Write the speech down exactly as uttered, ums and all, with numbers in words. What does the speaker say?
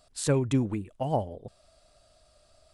So do we all.